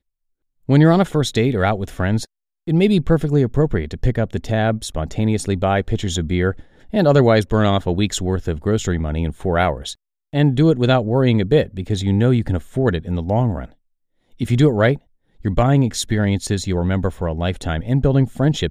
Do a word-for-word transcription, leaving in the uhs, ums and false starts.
When you're on a first date or out with friends, it may be perfectly appropriate to pick up the tab, spontaneously buy pitchers of beer, and otherwise burn off a week's worth of grocery money in four hours. And do it without worrying a bit because you know you can afford it in the long run. If you do it right, you're buying experiences you'll remember for a lifetime and building friendships